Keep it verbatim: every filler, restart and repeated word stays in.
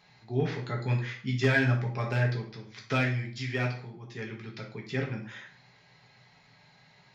Гофа, как он идеально попадает вот в дальнюю девятку, вот я люблю такой термин,